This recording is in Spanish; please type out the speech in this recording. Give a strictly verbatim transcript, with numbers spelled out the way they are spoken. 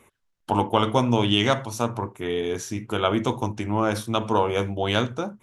Por lo cual cuando llega a pasar, porque si que el hábito continúa es una probabilidad muy alta,